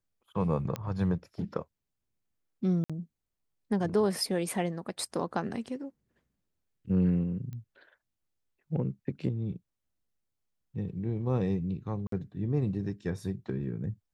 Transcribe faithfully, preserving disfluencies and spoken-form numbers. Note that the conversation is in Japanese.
そうなんだ。初めて聞いた。うん。なんかどう処理されるのかちょっとわかんないけど。うん。基本的に寝る前に考えると夢に出てきやすいというね。